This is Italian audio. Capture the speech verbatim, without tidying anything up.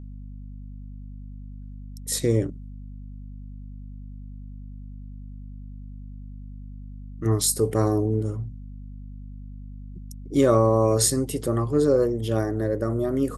Sì, no, stupendo. Io ho sentito una cosa del genere da un mio amico